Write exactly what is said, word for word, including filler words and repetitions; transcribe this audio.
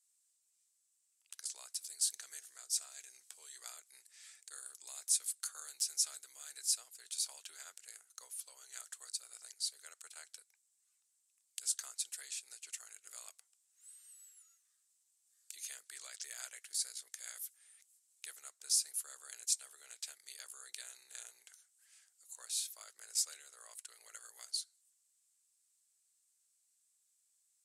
Because lots of things can come in from outside and pull you out, and there are lots of currents inside the mind itself. They're just all too happy to go flowing out towards other things, so you've got to protect it. This concentration that you're trying to develop. You can't be like the addict who says, okay, I've given up this thing forever and it's never going to tempt me ever again, and of course five minutes later they're off doing whatever it was.